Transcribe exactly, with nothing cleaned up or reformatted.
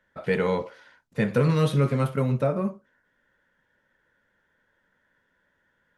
Pero centrándonos en lo que me has preguntado,